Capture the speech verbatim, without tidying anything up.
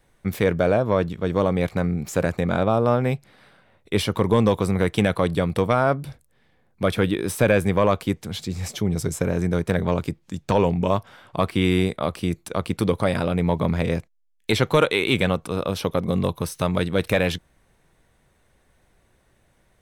nem fér bele, vagy, vagy valamiért nem szeretném elvállalni, és akkor gondolkozom, hogy kinek adjam tovább, vagy hogy szerezni valakit, most így ez csúnya, hogy szerezni, de hogy tényleg valakit így talomba, aki, akit, akit tudok ajánlani magam helyett. És akkor igen, ott, ott sokat gondolkoztam, vagy, vagy keres.